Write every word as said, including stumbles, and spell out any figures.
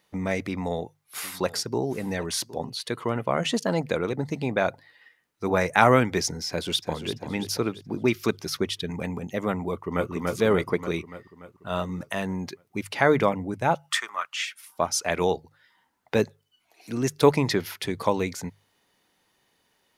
may be more flexible in their response to coronavirus? Just anecdotal. I've been thinking about the way our own business has responded. I mean, sort of, we, we flipped the switch and when, when everyone worked remotely very quickly, um, and we've carried on without too much fuss at all. But talking to to colleagues and